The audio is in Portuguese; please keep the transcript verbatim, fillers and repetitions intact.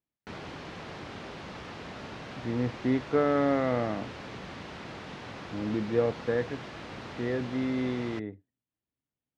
Significa uma biblioteca cheia de